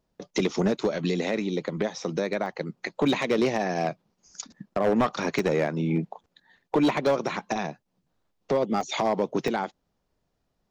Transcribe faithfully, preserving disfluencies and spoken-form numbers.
التليفونات وقبل الهري اللي كان بيحصل ده يا جدع، كان كل حاجه ليها رونقها كده يعني، كل حاجه واخده حقها. تقعد مع اصحابك وتلعب